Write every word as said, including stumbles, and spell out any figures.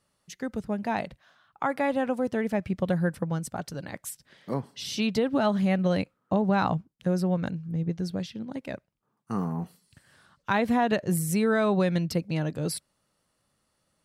group with one guide. Our guide had over thirty-five people to herd from one spot to the next. Oh. She did well handling. Oh, wow. There was a woman. Maybe this is why she didn't like it. Oh. I've had zero women take me on a ghost.